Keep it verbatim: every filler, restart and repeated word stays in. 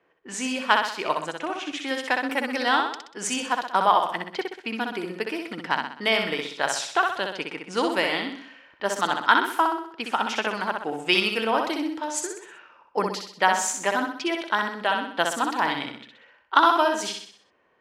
Sie hat die organisatorischen Schwierigkeiten kennengelernt. Sie hat aber auch einen Tipp, wie man denen begegnen kann. Nämlich das Starterticket so wählen, dass man am Anfang die Veranstaltungen hat, wo wenige Leute hinpassen. Und das garantiert einem dann, dass man teilnimmt. Aber sich